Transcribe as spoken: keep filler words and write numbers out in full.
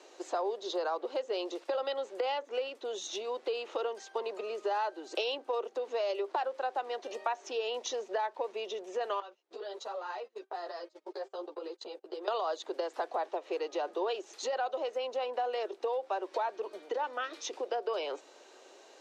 Saúde Geraldo Rezende, pelo menos dez leitos de U T I foram disponibilizados em Porto Velho para o tratamento de pacientes da covid dezenove. Durante a live para a divulgação do boletim epidemiológico desta quarta-feira, dia dois, Geraldo Rezende ainda alertou para o quadro dramático da doença.